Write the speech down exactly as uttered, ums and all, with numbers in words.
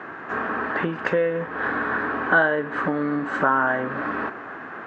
P K iPhone five